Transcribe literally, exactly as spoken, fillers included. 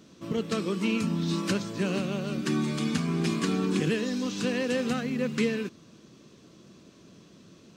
Protagonistas ya, queremos ser el aire, piel.